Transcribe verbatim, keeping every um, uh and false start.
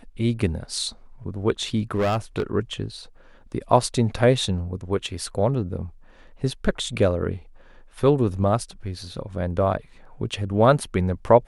eagerness with which he grasped at riches, the ostentation with which he squandered them, his picture gallery, filled with masterpieces of Van Dyck, which had once been the prop